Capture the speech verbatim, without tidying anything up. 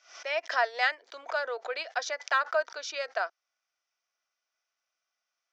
तें खाल्ल्यान तुमकां रोखडी अशें ताकत कशी येता.